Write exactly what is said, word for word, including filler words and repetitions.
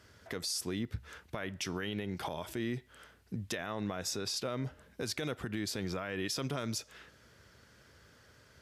of sleep by draining coffee down my system is going to produce anxiety. Sometimes